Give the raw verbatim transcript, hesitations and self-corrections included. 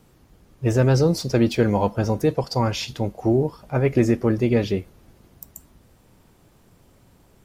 Les amazones sont habituellement représentées portant un chiton court avec les épaules dégagées.